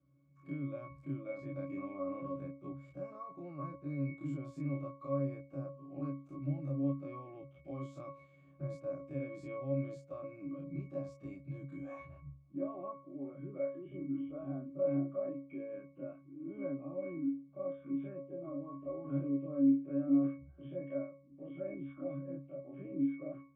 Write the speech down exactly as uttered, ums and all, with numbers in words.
Kyllä, kyllä, sitäkin ollaan odotettu. Tähän alkuun ajattelin kysyä sinulta, Kai, että olet monta vuotta jo ollut poissa näistä televisiohommista. Mitäs teet nykyään? Jaha, kuule, hyvä kysymys. Vähän, vähän kaikkea, että Ylellä olin kaksikymmentäseitsemän vuotta urheilutoimittajana sekä på svenska että på finska.